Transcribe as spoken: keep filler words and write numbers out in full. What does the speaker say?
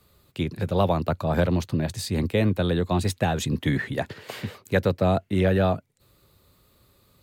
sieltä lavan takaa hermostuneesti siihen kentälle, joka on siis täysin tyhjä. Ja, tota, ja, ja